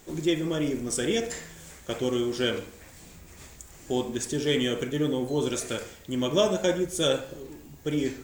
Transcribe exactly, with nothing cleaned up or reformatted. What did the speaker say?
к Деве Марии в Назарет, которая уже по достижению определенного возраста не могла находиться при